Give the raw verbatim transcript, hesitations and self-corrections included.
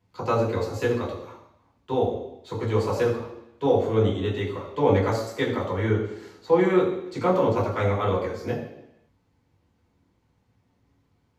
片付けをさせるかとか、どう食事をさせるか、どうお風呂に入れていくか、どう寝かしつけるかという、そういう時間との戦いがあるわけですね。